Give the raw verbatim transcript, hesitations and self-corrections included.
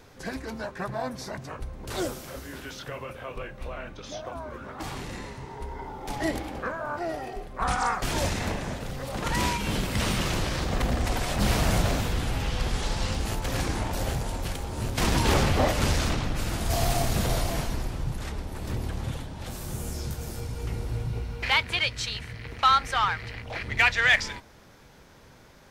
Taken their command center. Have you discovered how they plan to stop me? That did it, Chief. Bomb's armed. We got your exit.